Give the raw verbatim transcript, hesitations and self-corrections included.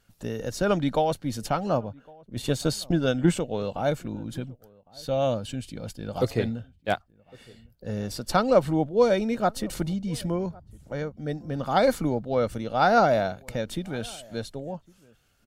det, at selvom de går og spiser tanglopper, hvis jeg så smider en lyserød rejeflue ud til dem, så synes de også, det er ret okay. spændende. Ja. Øh, så tanglopfluer bruger jeg egentlig ikke ret tit, fordi de er små. Og jeg, men, men rejefluer bruger jeg, fordi rejer er, kan jo tit være, være store.